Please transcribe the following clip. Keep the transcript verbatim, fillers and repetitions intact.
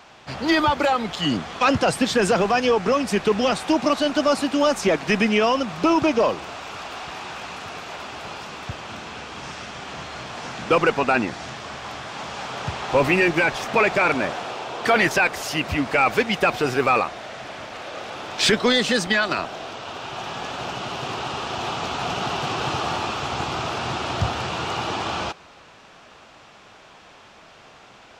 Nie ma bramki! Fantastyczne zachowanie obrońcy. To była stuprocentowa sytuacja. Gdyby nie on, byłby gol. Dobre podanie. Powinien grać w pole karne. Koniec akcji. Piłka wybita przez rywala. Szykuje się zmiana.